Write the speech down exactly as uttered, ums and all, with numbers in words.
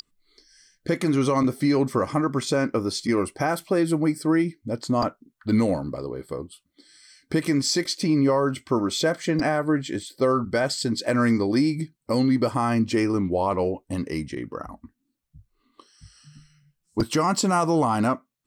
Pickens was on the field for one hundred percent of the Steelers' pass plays in week three. That's not the norm, by the way, folks. Pickens' sixteen yards per reception average is third best since entering the league, only behind Jalen Waddle and A J Brown. With Johnson out of the lineup,